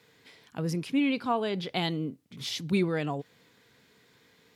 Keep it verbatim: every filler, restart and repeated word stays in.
I was in community college and we were in a